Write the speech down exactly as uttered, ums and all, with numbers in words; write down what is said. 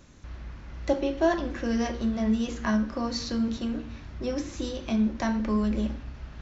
the people included in the list are Goh Soo Khim Liu Si and Tan Boo Liat